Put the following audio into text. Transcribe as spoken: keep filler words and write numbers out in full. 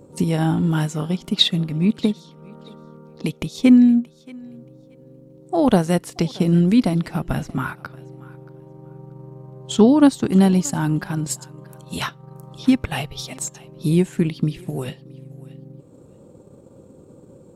dir mal so richtig schön gemütlich. Leg dich hin oder setz dich hin, wie dein Körper es mag. So, dass du innerlich sagen kannst, ja, hier bleibe ich jetzt, hier fühle ich mich wohl.